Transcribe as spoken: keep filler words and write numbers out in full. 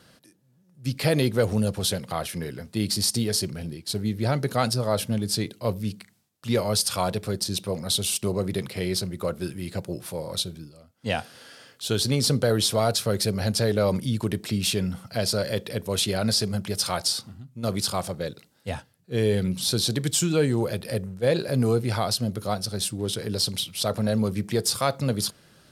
vi kan ikke være hundrede procent rationelle. Det eksisterer simpelthen ikke. Så vi, vi har en begrænset rationalitet, og vi bliver også trætte på et tidspunkt, og så snupper vi den kage, som vi godt ved, vi ikke har brug for, og så videre. Ja. Så sådan en som Barry Schwartz for eksempel, han taler om ego depletion, altså at, at vores hjerne simpelthen bliver træt, mm-hmm. når vi træffer valg. Ja. Øhm, så, så det betyder jo, at, at valg er noget, vi har som en begrænset ressource, eller som sagt på en anden måde, vi bliver træt, når vi